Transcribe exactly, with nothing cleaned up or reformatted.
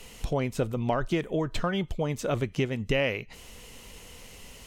points of the market or turning points of a given day.